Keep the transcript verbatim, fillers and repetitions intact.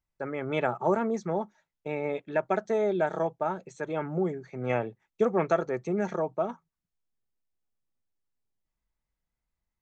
También, mira, ahora mismo, eh, la parte de la ropa estaría muy genial. Quiero preguntarte, ¿tienes ropa?